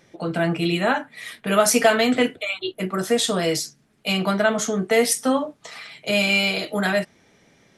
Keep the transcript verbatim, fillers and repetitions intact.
con tranquilidad, pero básicamente el, el, el proceso es, encontramos un texto, eh, una vez